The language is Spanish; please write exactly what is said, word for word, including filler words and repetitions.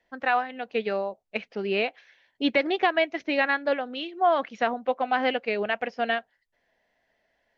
un trabajo en lo que yo estudié y técnicamente estoy ganando lo mismo o quizás un poco más de lo que una persona